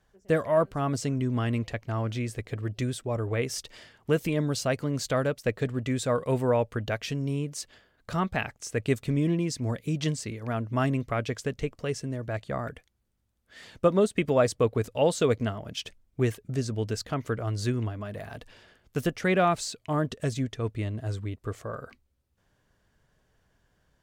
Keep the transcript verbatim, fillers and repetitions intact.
There are promising new mining technologies that could reduce water waste, lithium recycling startups that could reduce our overall production needs, compacts that give communities more agency around mining projects that take place in their backyard. But most people I spoke with also acknowledged, with visible discomfort on Zoom I might add, that the trade-offs aren't as utopian as we'd prefer.